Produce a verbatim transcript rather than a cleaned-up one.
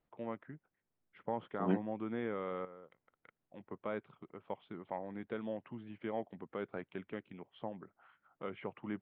convaincu. Je pense qu'à ouais. un moment donné, euh, on peut pas être forcé. Enfin, on est tellement tous différents qu'on peut pas être avec quelqu'un qui nous ressemble euh, sur tous les